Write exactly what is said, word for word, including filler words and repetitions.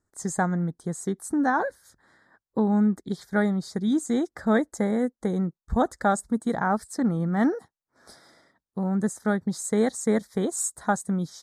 zusammen mit dir sitzen darf. Und ich freue mich riesig, heute den Podcast mit dir aufzunehmen. Und es freut mich sehr, sehr fest, hast du mich